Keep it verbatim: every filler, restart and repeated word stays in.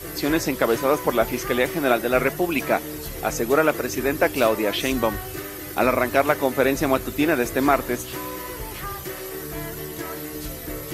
acciones encabezadas por la Fiscalía General de la República, asegura la presidenta Claudia Sheinbaum. Al arrancar la conferencia matutina de este martes,